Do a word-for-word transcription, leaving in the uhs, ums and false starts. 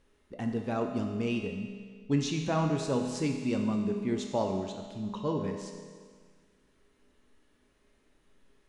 and devout young maiden, when she found herself safely among the fierce followers of King Clovis,